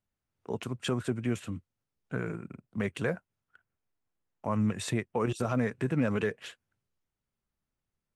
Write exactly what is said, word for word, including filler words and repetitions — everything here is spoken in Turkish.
Oturup çalışabiliyorsun e, Mac'le. On, şey, o yüzden hani dedim ya böyle